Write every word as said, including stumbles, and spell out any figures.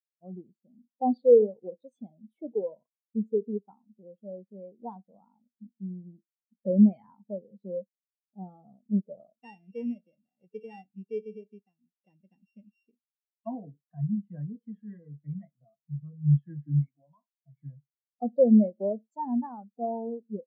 旅行，但是我之前去过一些地方，比如说一些亚洲啊，嗯，北美啊，或者是呃那个大洋洲那边的，我不知道你对这些地方感不感兴趣？哦，感兴趣啊，尤其是北美的。你说你是指美国吗？还是？哦，对，美国、加拿大都有